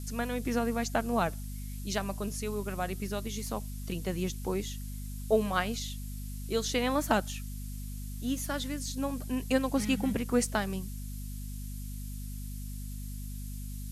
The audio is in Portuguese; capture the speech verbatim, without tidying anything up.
semana um episódio vai estar no ar. E já me aconteceu eu gravar episódios e só trinta dias depois, ou mais, eles serem lançados. E isso às vezes não, eu não conseguia cumprir com esse timing.